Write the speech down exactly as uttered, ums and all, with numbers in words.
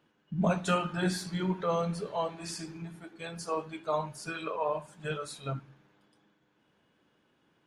Much of this view turns on the significance of the Council of Jerusalem.